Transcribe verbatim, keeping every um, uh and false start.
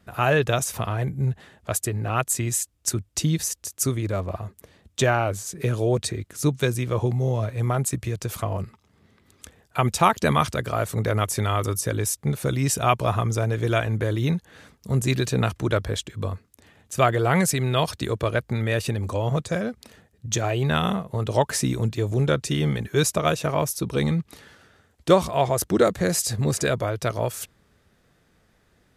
all das vereinten, was den Nazis zutiefst zuwider war. Jazz, Erotik, subversiver Humor, emanzipierte Frauen. Am Tag der Machtergreifung der Nationalsozialisten verließ Abraham seine Villa in Berlin und siedelte nach Budapest über. Zwar gelang es ihm noch, die Operetten Märchen im Grand Hotel, Jaina und Roxy und ihr Wunderteam in Österreich herauszubringen, doch auch aus Budapest musste er bald darauf